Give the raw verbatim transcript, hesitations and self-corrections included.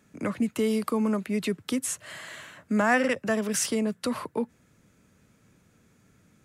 nog niet tegengekomen op YouTube Kids. Maar daar verschenen toch ook